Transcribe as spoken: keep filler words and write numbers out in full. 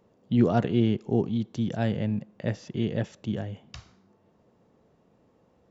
U R A O E T I and S A F T I